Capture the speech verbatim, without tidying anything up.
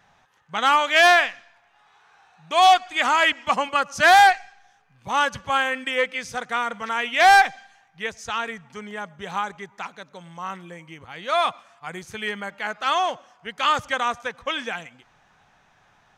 बनाओगे? दो तिहाई बहुमत से भाजपा एनडीए की सरकार बनाइए, ये सारी दुनिया बिहार की ताकत को मान लेंगी भाइयों। और इसलिए मैं कहता हूं विकास के रास्ते खुल जाएंगे।